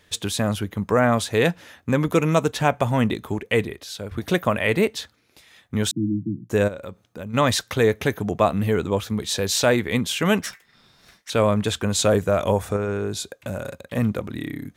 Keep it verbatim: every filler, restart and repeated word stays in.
List of sounds we can browse here. And then we've got another tab behind it called Edit. So if we click on Edit, and you'll see the, a, a nice clear clickable button here at the bottom which says Save Instrument. So I'm just going to save that off as uh, N W